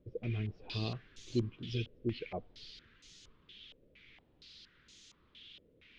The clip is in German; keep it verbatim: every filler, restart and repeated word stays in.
Das Anhangs H grundsätzlich ab.